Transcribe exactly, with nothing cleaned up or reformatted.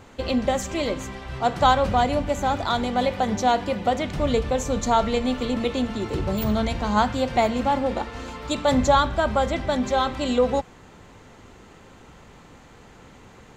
Industrialist और कारोबारियों के साथ आने वाले पंजाब के बजट को लेकर सुझाव लेने के लिए मीटिंग की गई। वहीं उन्होंने कहा कि यह पहली बार होगा कि पंजाब का बजट पंजाब के लोगों